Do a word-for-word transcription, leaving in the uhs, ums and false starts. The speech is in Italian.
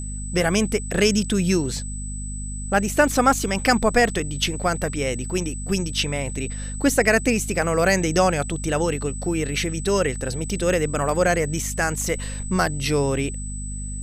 veramente ready to use. La distanza massima in campo aperto è di cinquanta piedi, quindi quindici metri. Questa caratteristica non lo rende idoneo a tutti i lavori con cui il ricevitore e il trasmettitore debbano lavorare a distanze maggiori.